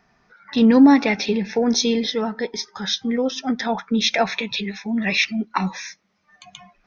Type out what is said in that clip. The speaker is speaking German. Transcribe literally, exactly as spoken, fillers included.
Die Nummer der Telefonseelsorge ist kostenlos und taucht nicht auf der Telefonrechnung auf.